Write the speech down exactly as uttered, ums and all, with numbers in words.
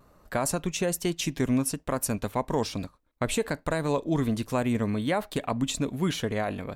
Отказ от участия четырнадцать процентов опрошенных. Вообще, как правило, уровень декларируемой явки обычно выше реального,